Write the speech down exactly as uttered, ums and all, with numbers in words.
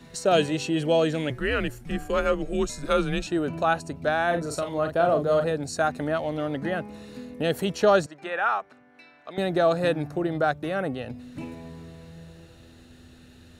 Those issues while he's on the ground. If, if I have a horse that has an issue with plastic bags or something like that, I'll go ahead and sack him out when they're on the ground. Now if he tries to get up, I'm going to go ahead and put him back down again.